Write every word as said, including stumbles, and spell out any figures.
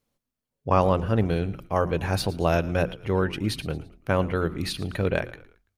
While on honeymoon, Arvid Hasselblad met George Eastman, founder of Eastman Kodak.